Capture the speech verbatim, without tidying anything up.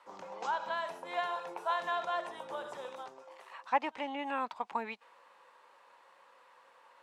Radio Pleine Lune, quatre-vingt-treize point huit.